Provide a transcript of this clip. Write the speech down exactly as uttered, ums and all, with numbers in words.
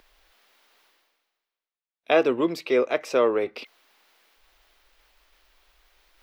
Add a room scale X R rig.